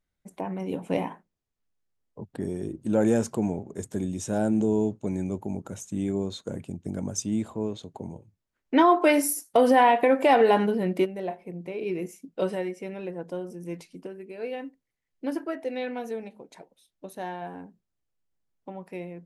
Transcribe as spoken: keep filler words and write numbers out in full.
Está medio fea. Ok, ¿y lo harías como esterilizando, poniendo como castigos a quien tenga más hijos o como... No, pues, o sea, creo que hablando se entiende la gente y, deci- o sea, diciéndoles a todos desde chiquitos de que, oigan, no se puede tener más de un hijo, chavos. O sea, como que